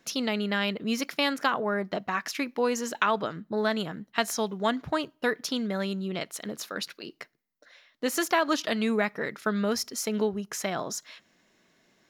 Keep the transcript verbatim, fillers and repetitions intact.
nineteen ninety-nine, music fans got word that Backstreet Boys' album, Millennium, had sold one point one three million units in its first week. This established a new record for most single-week sales,